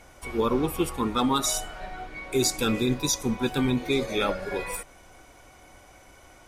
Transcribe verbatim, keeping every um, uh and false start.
O arbustos con ramas escandentes completamente glabros.